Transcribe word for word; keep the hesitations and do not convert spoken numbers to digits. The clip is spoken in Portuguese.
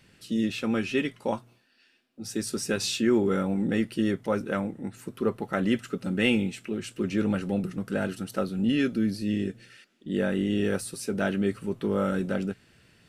que chama Jericó. Não sei se você assistiu, é um meio que é um futuro apocalíptico também, explodiram umas bombas nucleares nos Estados Unidos e, e aí a sociedade meio que voltou à idade da...